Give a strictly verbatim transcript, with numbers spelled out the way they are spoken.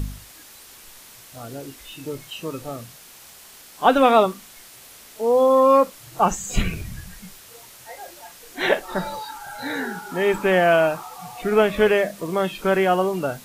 Hala üç kişi dört kişi orada, tamam. Hadi bakalım. Hop. As. Neyse ya. Şuradan şöyle o zaman şu karıyı alalım da.